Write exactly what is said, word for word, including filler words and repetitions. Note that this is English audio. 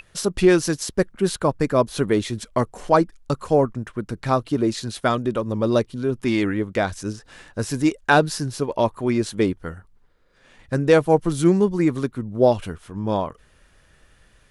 This appears that spectroscopic observations are quite accordant with the calculations founded on the molecular theory of gases as to the absence of aqueous vapor, and therefore presumably of liquid water from Mars.